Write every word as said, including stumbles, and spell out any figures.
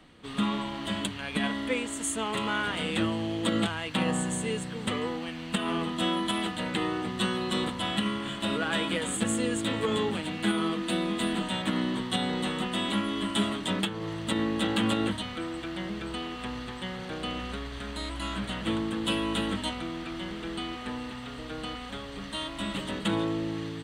I got a face that's on my own. Well, I guess this is growing up. Well, I guess this is growing up.